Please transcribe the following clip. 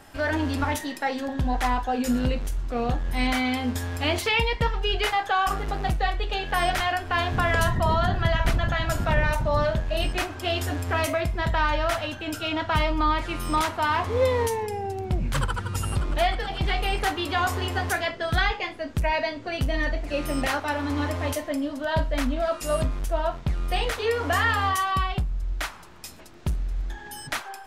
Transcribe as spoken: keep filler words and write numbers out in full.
Siguro hindi makikita yung mukha ko, yung lips ko. And, and share nyo tong video na to kasi pag nag twenty K tayo, meron tayong pa-raffle. Malapit na tayo magpa-raffle. eighteen K subscribers na tayo. eighteen K na tayong mga chismosas. Yay! And kung nag-enjoy kayo sa video, please don't forget to like and subscribe and click the notification bell para ma-notify ka sa new vlogs and new uploads ko. Thank you! Bye!